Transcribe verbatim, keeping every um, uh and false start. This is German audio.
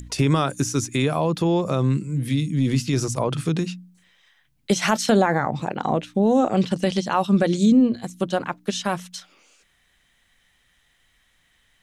Thema ist das E-Auto. Ähm, wie, wie wichtig ist das Auto für dich? Ich hatte lange auch ein Auto und tatsächlich auch in Berlin. Es wurde dann abgeschafft.